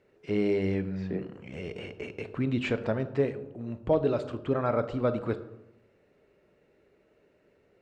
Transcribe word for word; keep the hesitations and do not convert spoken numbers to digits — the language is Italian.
E, sì. e, e quindi certamente un po' della struttura narrativa di questo